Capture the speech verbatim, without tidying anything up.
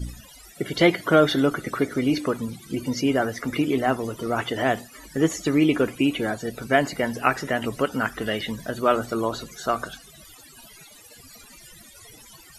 If you take a closer look at the quick release button, you can see that it's completely level with the ratchet head. Now this is a really good feature as it prevents against accidental button activation as well as the loss of the socket.